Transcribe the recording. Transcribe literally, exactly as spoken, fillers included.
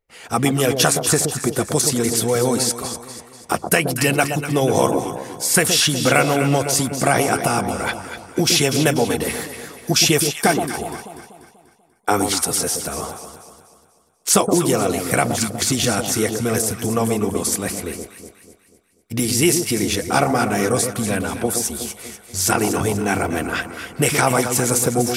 aby měl čas přeskupit a posílit svoje vojsko. A teď jde na Kutnou Horu se vší branou mocí Prahy a Tábora. Už je v Nebovidech, už je v Kaňku. A víš, co se stalo? Co udělali chrabří křižáci, jakmile se tu novinu doslechli? Když zjistili, že armáda je rozptýlená po vsích, vzali nohy na ramena, nechávají se za sebou